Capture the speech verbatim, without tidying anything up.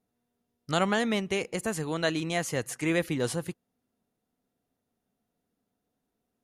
Normalmente esta segunda línea se adscribe filosóficamente